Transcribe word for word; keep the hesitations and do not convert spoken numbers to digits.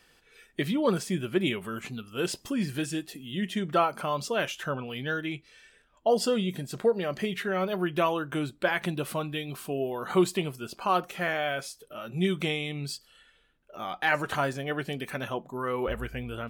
If you want to see the video version of this, please visit youtube.com slash terminally nerdy. Also, you can support me on Patreon. Every dollar goes back into funding for hosting of this podcast, uh, new games, uh, advertising, everything to kind of help grow everything that I'm